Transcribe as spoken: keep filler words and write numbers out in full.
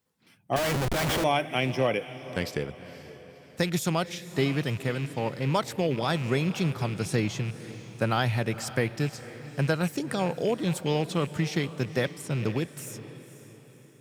All right, well, thanks a lot. I enjoyed it. Thanks, David. Thank you so much, David and Kevin, for a much more wide-ranging conversation than I had expected, and that I think our audience will also appreciate the depth and the width.